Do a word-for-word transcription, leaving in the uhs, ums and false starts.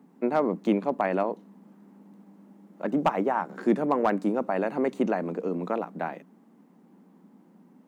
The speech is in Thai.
ถ้าแบบกินเข้าไปแล้วอธิบายยากคือถ้าบางวันกินเข้าไปแล้วถ้าไม่คิดอะไรมันก็เออมันก็หลับได้